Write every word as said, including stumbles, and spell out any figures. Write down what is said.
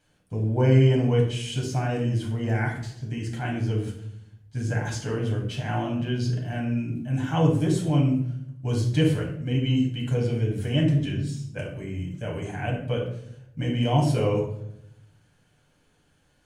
the way in which societies react to these kinds of disasters or challenges, and, and how this one was different, maybe because of advantages that we, that we had, but maybe also